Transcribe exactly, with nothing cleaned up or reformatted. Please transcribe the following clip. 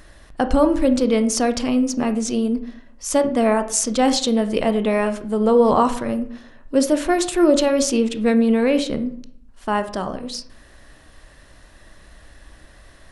A poem printed in Sartain's magazine, sent there at the suggestion of the editor of The Lowell Offering, was the first for which I received remuneration, five dollars.